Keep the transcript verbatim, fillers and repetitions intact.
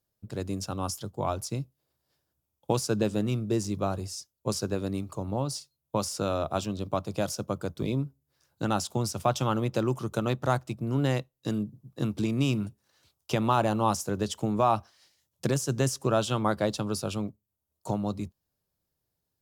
credința noastră cu alții, o să devenim bezibaris, o să devenim comozi, o să ajungem poate chiar să păcătuim în ascuns, să facem anumite lucruri că noi practic nu ne împlinim chemarea noastră. Deci cumva trebuie să descurajăm, Marc, aici am vrut să ajung, comoditate.